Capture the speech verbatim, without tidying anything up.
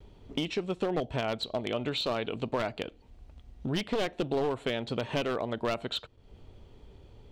each of the thermal pads on the underside of the bracket. Reconnect the blower fan to the header on the graphics card.